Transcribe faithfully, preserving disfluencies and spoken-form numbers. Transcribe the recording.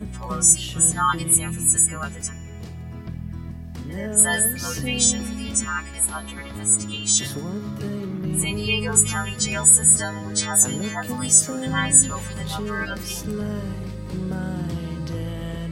policy was not in San Francisco at the time. It says the motivation for the attack is under investigation. San Diego's county jail system, which has been heavily scrutinized over the number of